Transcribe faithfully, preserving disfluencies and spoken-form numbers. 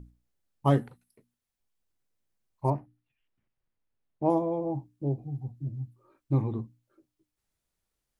はい。あ、ああ、おほほほほなるほど。